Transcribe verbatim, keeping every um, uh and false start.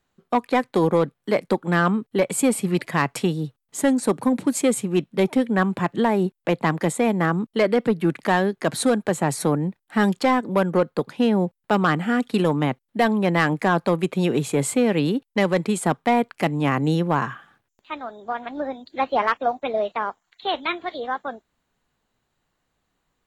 ออกจากตัวรถและตกน้ำและเสียชีวิตขาดที่ซึ่งศพของผู้เสียชีวิตได้ถูกน้ำพัดไล่ไปตามกระแสน้ำและได้ไปหยุดเกอกับส่วนประชาชนห่างจากบนรถตกเหวประมาณห้ากิโลเมตรดังยะนางกล่าวต่อวิทยุเอเชียเสรีในวันที่ยี่สิบแปดกันยายนนี้ว่าถนนบนมันมืนและเสียหลักลงไปเลยต่อเขตนั่นพอดีว่าฝน